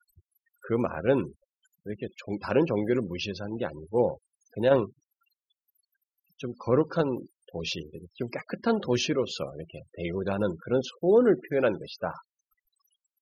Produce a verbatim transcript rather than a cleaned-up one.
그 말은 이렇게 종, 다른 종교를 무시해서 하는 게 아니고 그냥 좀 거룩한 도시, 좀 깨끗한 도시로서 이렇게 되고자 하는 그런 소원을 표현한 것이다.